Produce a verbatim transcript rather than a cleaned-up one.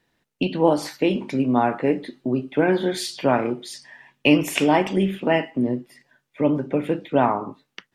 It was faintly marked with transverse stripes and slightly flattened from the perfect round.